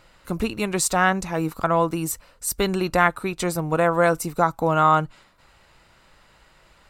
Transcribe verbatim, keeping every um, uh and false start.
Completely understand how you've got all these spindly dark creatures and whatever else you've got going on.